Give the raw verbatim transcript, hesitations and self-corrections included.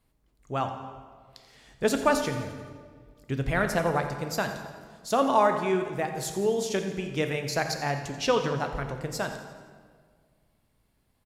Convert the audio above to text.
Well, there's a question here. Do the parents have a right to consent? Some argued that the schools shouldn't be giving sex ed to children without parental consent.